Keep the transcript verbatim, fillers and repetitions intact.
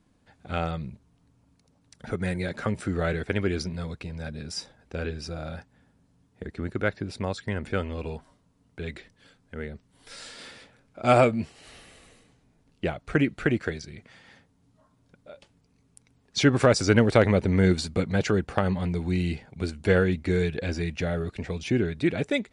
Um, but man, yeah, Kung Fu Rider. If anybody doesn't know what game that is, that is. Uh, here, can we go back to the small screen? I'm feeling a little big. There we go. Um, yeah, pretty pretty crazy. Uh, Superfrost says, I know we're talking about the moves, but Metroid Prime on the Wii was very good as a gyro-controlled shooter. Dude, I think